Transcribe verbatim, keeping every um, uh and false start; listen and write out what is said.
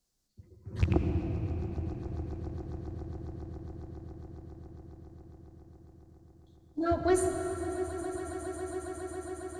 No, pues